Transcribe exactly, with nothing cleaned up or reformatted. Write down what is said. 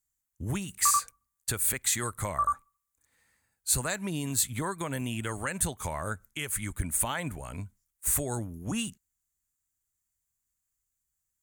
weeks to fix your car. So that means you're going to need a rental car, if you can find one, for weeks.